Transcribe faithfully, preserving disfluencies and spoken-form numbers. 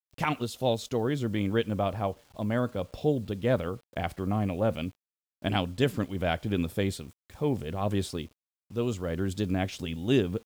Countless false stories are being written about how America pulled together after nine eleven and how different we've acted in the face of COVID. Obviously, those writers didn't actually live